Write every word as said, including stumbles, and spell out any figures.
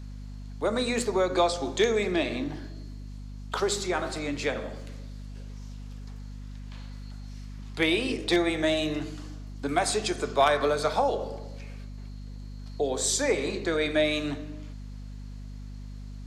When we use the word gospel, do we mean Christianity in general? B, do we mean the message of the Bible as a whole? Or C, do we mean